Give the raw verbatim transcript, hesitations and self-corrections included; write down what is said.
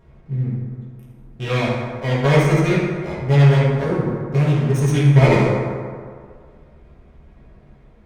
Yeah, and vice versa. Then I'm like, oh, dang, this is even better.